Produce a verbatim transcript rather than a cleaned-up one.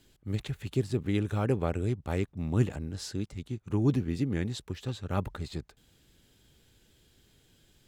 مےٚ چھےٚ فکر ز وِیل گارڈ ورٲے بایک مٔلۍ اننہٕ سۭتۍ ہیٚکہ روٗد وِزِ میٲنس پشتس رب کھٔستھ۔